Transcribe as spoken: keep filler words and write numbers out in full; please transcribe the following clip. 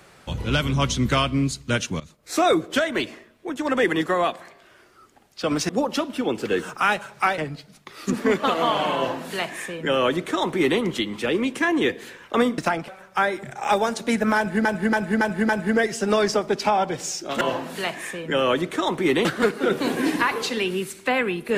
eleven Hodgson Gardens, Letchworth. So, Jamie, what do you want to be when you grow up? Someone said, what job do you want to do? I... I... Engine. Oh, bless him. Oh, you can't be an engine, Jamie, can you? I mean... Thank you. I, I want to be the man who man who man who man who man who makes the noise of the TARDIS. Oh, bless him. Oh, you can't be an engine. Actually, he's very good.